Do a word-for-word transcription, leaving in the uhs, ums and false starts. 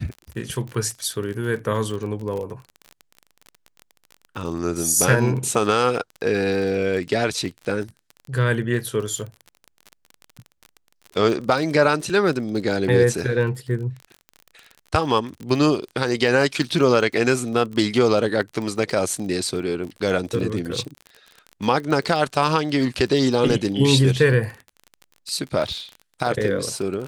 Çok basit bir soruydu ve daha zorunu bulamadım. Anladım. Ben Sen sana eee, gerçekten galibiyet sorusu. Ö- ben garantilemedim mi Evet, galibiyeti? garantiledim. Tamam. Bunu hani genel kültür olarak en azından bilgi olarak aklımızda kalsın diye soruyorum Dur garantilediğim bakalım. için. Magna Carta hangi ülkede ilan İ- edilmiştir? İngiltere. Süper. Tertemiz Eyvallah. soru.